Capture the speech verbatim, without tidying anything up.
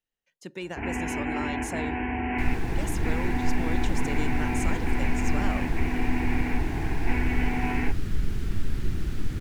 to be that business online. So I guess we're all just more interested in that side of things as well.